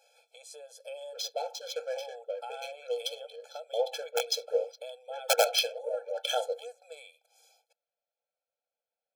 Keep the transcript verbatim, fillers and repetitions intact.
He says, and responses are measured by living protein use, altered rates of growth, and my production or mortality. With me.